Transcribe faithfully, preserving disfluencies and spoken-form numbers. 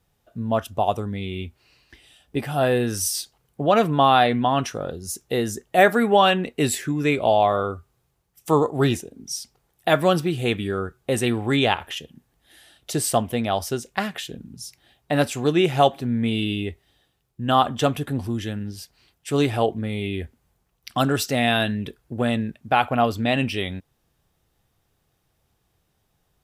much bother me, because one of my mantras is everyone is who they are for reasons. Everyone's behavior is a reaction to something else's actions. And that's really helped me not jump to conclusions. It's really helped me understand when, back when I was managing